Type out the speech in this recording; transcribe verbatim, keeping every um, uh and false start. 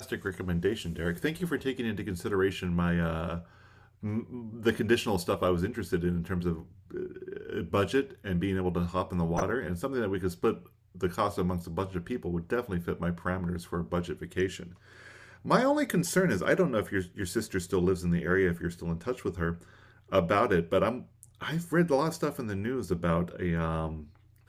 Fantastic recommendation, Derek. Thank you for taking into consideration my uh, m- the conditional stuff I was interested in in terms of uh, budget and being able to hop in the water, and something that we could split the cost amongst a bunch of people would definitely fit my parameters for a budget vacation. My only concern is I don't know if your your sister still lives in the area, if you're still in touch with her about it, but I'm I've read a lot of stuff in the news about a um,